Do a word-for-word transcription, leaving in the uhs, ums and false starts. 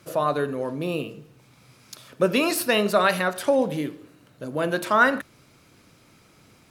Father nor me. But these things I have told you, that when the time